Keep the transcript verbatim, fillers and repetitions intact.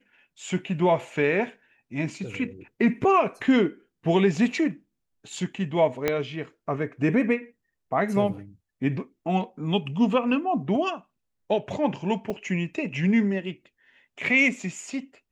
ce qu'il doit faire, et ainsi de suite. Euh, Et pas que pour les études, ceux qui doivent réagir avec des bébés, par c'est exemple. vrai. Et do- on- notre gouvernement doit en prendre l'opportunité du numérique, créer ces sites